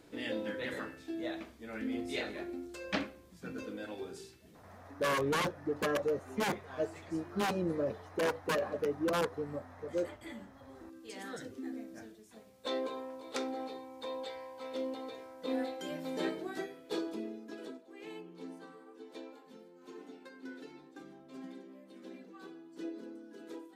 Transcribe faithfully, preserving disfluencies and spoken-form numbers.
and they're different. Yeah. You know what I mean? Yeah, yeah. Except that the metal is... Yeah. Okay, so just like...